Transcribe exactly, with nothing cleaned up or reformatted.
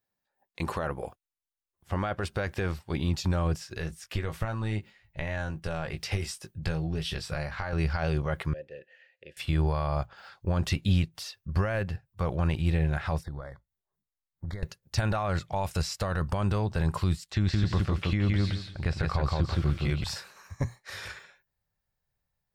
incredible. From my perspective, what you need to know, it's it's keto friendly and uh, it tastes delicious. I highly, highly recommend it if you uh, want to eat bread but want to eat it in a healthy way. Get ten dollars off the starter bundle that includes two, two superfood, superfood cubes. cubes. I guess they're I guess called, called superfood cubes. cubes.